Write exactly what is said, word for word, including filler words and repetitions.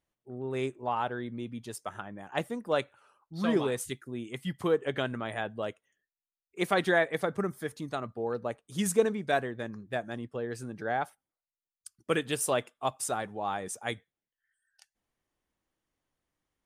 late lottery, maybe just behind that. I think like so realistically, much. if you put a gun to my head, like if I draft, if I put him fifteenth on a board, like he's going to be better than that many players in the draft, but it just like upside wise, I,